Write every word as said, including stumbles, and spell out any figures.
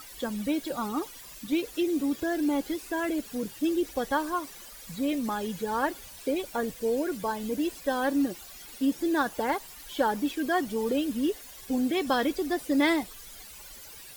चंभे च आं जे हिंदू धर्मै च साढ़े पुरखें गी पता हा जे माइजार ते अल्कोर बाइनरी स्टार न, इस नातै शादीशुदा जोड़ें गी उं'दे बारे च दस्सना ऐ।